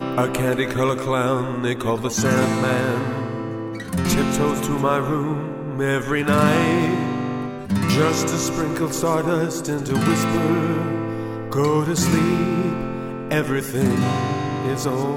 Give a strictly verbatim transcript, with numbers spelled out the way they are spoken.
A candy-colored clown they call the Sandman tiptoes to my room every night, just to sprinkle sawdust and to whisper, go to sleep, everything is alright.